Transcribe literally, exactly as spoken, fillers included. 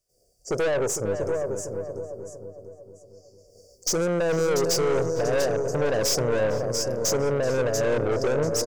기도하겠습니다. 주님만이 오직 나의 아픔을 아시며 주님만이 나의 모든